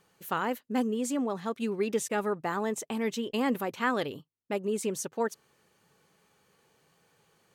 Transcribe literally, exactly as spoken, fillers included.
Five, magnesium will help you rediscover balance, energy, and vitality. Magnesium supports